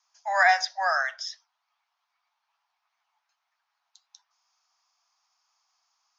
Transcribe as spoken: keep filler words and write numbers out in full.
or as words.